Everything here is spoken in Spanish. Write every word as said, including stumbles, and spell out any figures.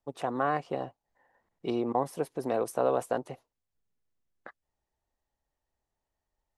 mucha magia y monstruos, pues me ha gustado bastante.